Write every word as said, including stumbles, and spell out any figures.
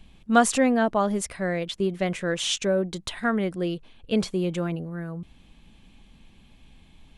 Mustering up all his courage, the adventurer strode determinedly into the adjoining room.